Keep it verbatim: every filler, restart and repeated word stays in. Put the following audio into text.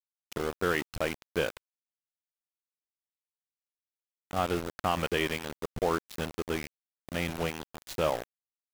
They're a very tight fit. Not as accommodating as the ports into the main wings itself.